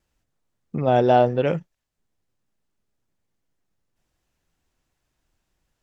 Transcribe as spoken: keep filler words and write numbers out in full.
Malandro.